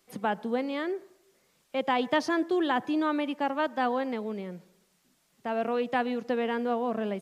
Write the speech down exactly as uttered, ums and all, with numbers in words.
bat duenean, eta aita santu latinoamerikar bat dagoen egunean. Eta berrogeita bi urte beranduago horrela